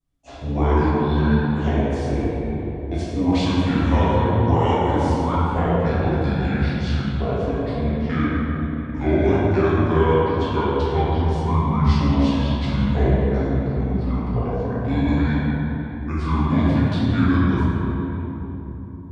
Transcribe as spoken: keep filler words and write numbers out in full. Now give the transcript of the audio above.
Incredibly helpful. Of course, if you have read a free copy of the Agency Profit Toolkit, go and get that. It's got tons of free resources to help you improve your profitability. If you're looking to get in the